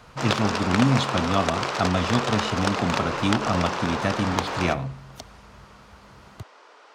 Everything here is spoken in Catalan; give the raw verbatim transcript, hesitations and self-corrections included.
És l'economia espanyola amb major creixement comparatiu en l'activitat industrial.